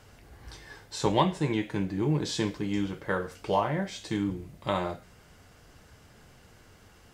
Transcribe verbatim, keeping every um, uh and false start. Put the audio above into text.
So one thing you can do is simply use a pair of pliers to uh,